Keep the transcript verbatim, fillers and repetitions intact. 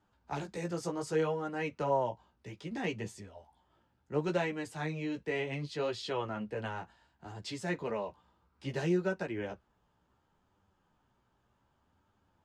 ある程度その素養がないとできないですよ。六代目三遊亭圓生師匠なんてな、小さい頃義太夫語りをやって